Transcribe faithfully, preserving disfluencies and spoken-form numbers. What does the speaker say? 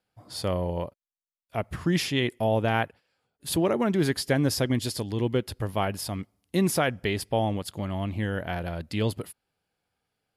So I appreciate all that. So what I want to do is extend this segment just a little bit to provide some inside baseball on what's going on here at uh, Deals. But